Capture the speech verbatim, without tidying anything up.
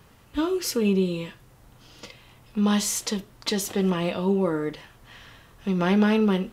No, sweetie. It must have just been my O word. I mean, my mind went